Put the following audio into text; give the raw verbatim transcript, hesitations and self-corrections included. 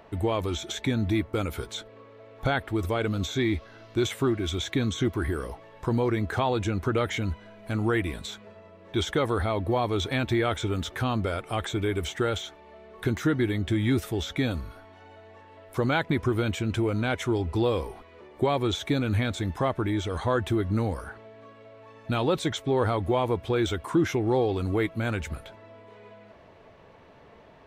Guava's skin-deep benefits. Packed with vitamin C, this fruit is a skin superhero, promoting collagen production and radiance. Discover how guava's antioxidants combat oxidative stress, contributing to youthful skin. From acne prevention to a natural glow, guava's skin-enhancing properties are hard to ignore. Now let's explore how guava plays a crucial role in weight management.